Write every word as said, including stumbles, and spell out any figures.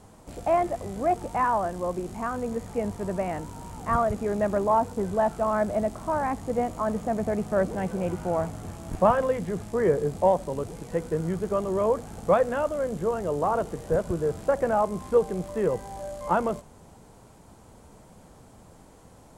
And Rick Allen will be pounding the skins for the band. Allen, if you remember, lost his left arm in a car accident on December thirty-first, nineteen eighty-four. Finally, Giuffria is also looking to take their music on the road. Right now, they're enjoying a lot of success with their second album, Silk and Steel. I must